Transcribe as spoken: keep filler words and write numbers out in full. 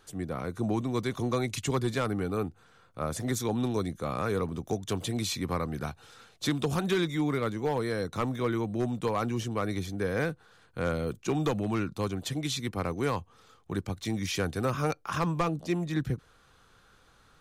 맞습니다. 그 모든 것들이 건강에 기초가 되지 않으면은 아, 생길 수가 없는 거니까 여러분도 꼭 좀 챙기시기 바랍니다. 지금 또 환절기고 그래가지고 예 감기 걸리고 몸 또 안 좋으신 분 많이 계신데 좀 더 몸을 더 좀 챙기시기 바라고요. 우리 박진규 씨한테는 한, 한방 찜질팩